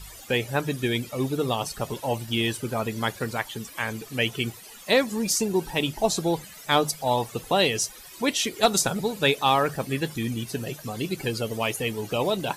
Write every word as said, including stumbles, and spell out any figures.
they have been doing over the last couple of years regarding microtransactions and making every single penny possible out of the players. Which, understandable, they are a company that do need to make money because otherwise they will go under.